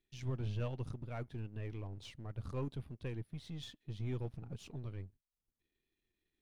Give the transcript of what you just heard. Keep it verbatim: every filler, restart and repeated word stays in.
Ze worden zelden gebruikt in het Nederlands, maar de grootte van televisies is hierop een uitzondering.